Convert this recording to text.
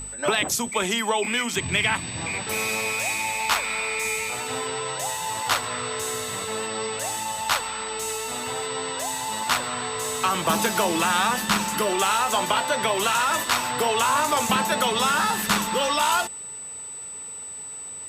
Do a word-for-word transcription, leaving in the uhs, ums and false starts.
Black superhero music, nigga. I'm about to go live, go live, I'm about to go live, go live, I'm about to go live, go live.